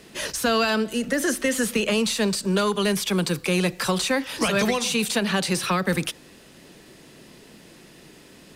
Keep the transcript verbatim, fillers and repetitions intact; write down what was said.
So um, this is this is the ancient noble instrument of Gaelic culture. Right, so every chieftain had his harp, every